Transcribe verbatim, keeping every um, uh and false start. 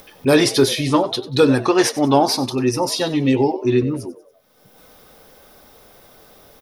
La liste suivante donne la correspondance entre les anciens numéros et les nouveaux.